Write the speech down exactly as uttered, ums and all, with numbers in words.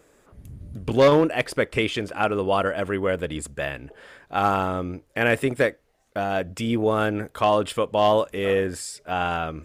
blown expectations out of the water everywhere that he's been. Um, and I think that uh, D one college football is um,